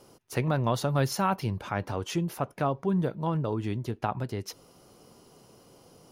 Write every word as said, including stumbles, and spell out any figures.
請問我想去沙田排頭村佛教般若安老院要搭乜嘢車？